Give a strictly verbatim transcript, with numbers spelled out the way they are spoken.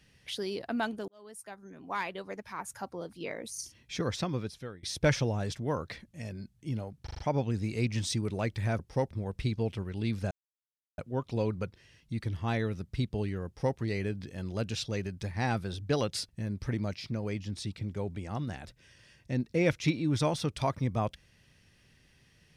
actually among the lowest government-wide over the past couple of years. Sure. Some of it's very specialized work. And, you know, probably the agency would like to have more people to relieve that, that workload, but you can hire the people you're appropriated and legislated to have as billets, and pretty much no agency can go beyond that. And A F G E was also talking about